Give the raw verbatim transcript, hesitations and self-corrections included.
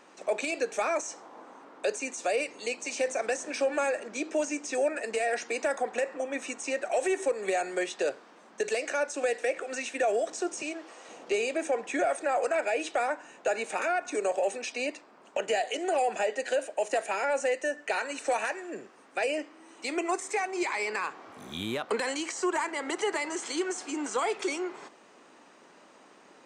Okay, das war's. Ötzi zwei legt sich jetzt am besten schon mal in die Position, in der er später komplett mumifiziert aufgefunden werden möchte. Das Lenkrad zu weit weg, um sich wieder hochzuziehen. Der Hebel vom Türöffner unerreichbar, da die Fahrertür noch offen steht. Und der Innenraumhaltegriff auf der Fahrerseite gar nicht vorhanden. Weil den benutzt ja nie einer. Ja. Und dann liegst du da in der Mitte deines Lebens wie ein Säugling